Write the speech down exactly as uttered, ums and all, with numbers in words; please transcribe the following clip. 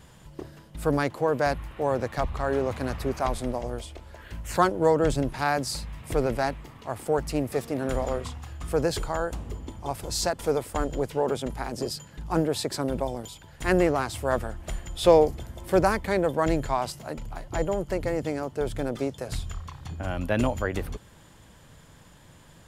For my Corvette or the Cup car, you're looking at two thousand dollars. Front rotors and pads for the Vette are fourteen, fifteen hundred dollars. For this car, off a set for the front with rotors and pads is under six hundred dollars, and they last forever. So for that kind of running cost, I, I, I don't think anything out there is going to beat this. Um, they're not very difficult.